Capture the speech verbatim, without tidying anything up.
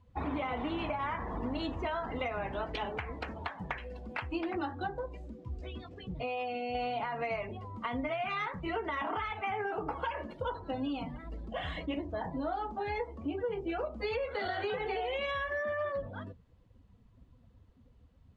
Yadira Nicho León, aplausos. ¿Tienes mascotas? Eh, a ver, Andrea tiene una rata en su cuarto. Tenía. ¿Ya no está? No, pues, ¿quién falleció? Sí, te lo dije.